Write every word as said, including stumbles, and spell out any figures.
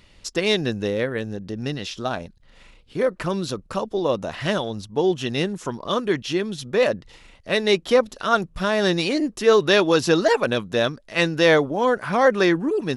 Standing there in the diminished light, here comes a couple of the hounds bulging in from under Jim's bed, and they kept on piling in till there was eleven of them, and there warn't hardly room in